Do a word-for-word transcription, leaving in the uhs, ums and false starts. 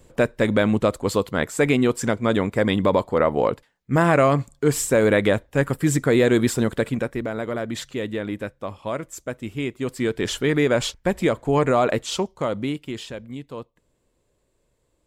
tettekben mutatkozott meg. Szegény Jocinak nagyon kemény babakora volt. Mára összeöregedtek, a fizikai erőviszonyok tekintetében legalábbis kiegyenlített a harc. Peti hét, Joci öt és fél éves. Peti a korral egy sokkal békésebb, nyitott